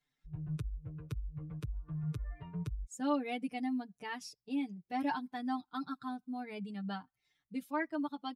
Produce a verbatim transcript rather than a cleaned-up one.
So, ready ka na mag-cash in. Pero ang tanong, ang account mo ready na ba? Before ka makapag